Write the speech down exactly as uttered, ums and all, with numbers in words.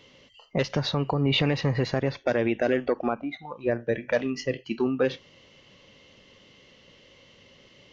Estas son condiciones necesarias para evitar el dogmatismo y albergar incertidumbres